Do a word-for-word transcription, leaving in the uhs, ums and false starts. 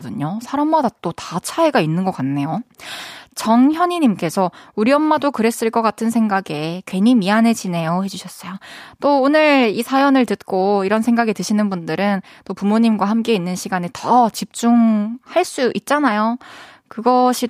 거거든요. 사람마다 또 다 차이가 있는 것 같네요. 정현희님께서 우리 엄마도 그랬을 것 같은 생각에 괜히 미안해지네요 해주셨어요. 또 오늘 이 사연을 듣고 이런 생각이 드시는 분들은 또 부모님과 함께 있는 시간에 더 집중할 수 있잖아요. 그것이